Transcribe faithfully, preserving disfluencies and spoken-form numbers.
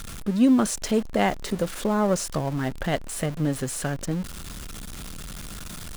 "But you must take that to the flower stall, my pet," said Missus Sutton.